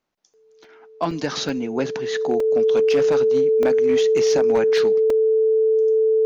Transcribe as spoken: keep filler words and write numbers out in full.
Anderson et Wes Briscoe contre Jeff Hardy, Magnus et Samoa Joe.